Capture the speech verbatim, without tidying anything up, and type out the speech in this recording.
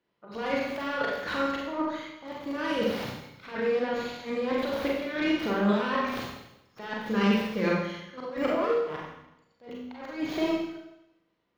A lifestyle that's comfortable, that's nice. Having enough financial security to relax, that's nice too. I wouldn't want that. But everything